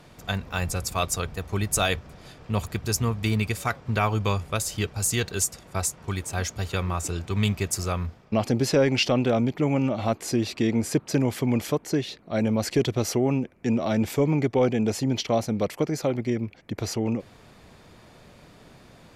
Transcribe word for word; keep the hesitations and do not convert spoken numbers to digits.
ein Einsatzfahrzeug der Polizei. Noch gibt es nur wenige Fakten darüber, was hier passiert ist, fasst Polizeisprecher Marcel Dominke zusammen. Nach dem bisherigen Stand der Ermittlungen hat sich gegen siebzehn Uhr fünfundvierzig eine maskierte Person in ein Firmengebäude in der Siemensstraße in Bad Friedrichshall begeben. Die Person